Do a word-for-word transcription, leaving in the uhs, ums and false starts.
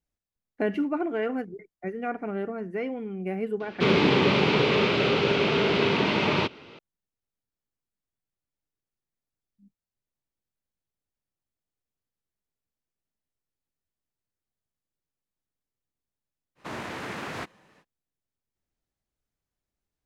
فنشوف بقى هنغيروها ازاي، عايزين نعرف هنغيروها ازاي ونجهزوا بقى الحاجات دي.